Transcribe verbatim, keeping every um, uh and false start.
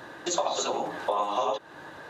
It's possible. Well,